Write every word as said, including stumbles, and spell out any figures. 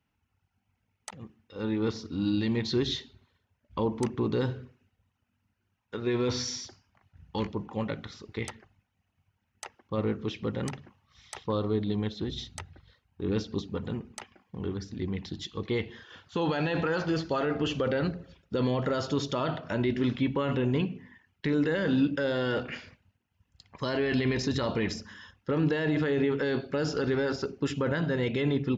reverse limit switch output to the reverse output contactors. Okay, forward push button, forward limit switch, reverse push button, reverse limit switch. Okay, so when I press this forward push button, the motor has to start and it will keep on running till the uh, forward limit switch operates. From there, if I re uh, press reverse push button, then again it will